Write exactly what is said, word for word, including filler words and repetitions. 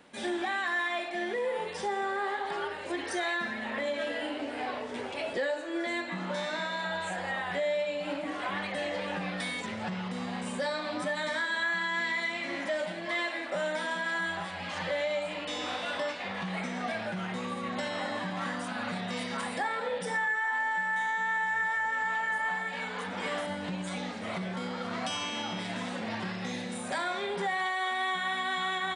Like a little child with jumping, doesn't ever stay. Sometimes doesn't ever stay. Sometimes, sometimes.